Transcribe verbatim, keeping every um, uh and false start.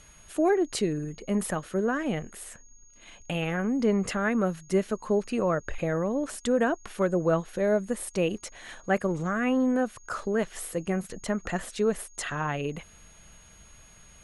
fortitude and self-reliance, and in time of difficulty or peril stood up for the welfare of the state like a line of cliffs against a tempestuous tide.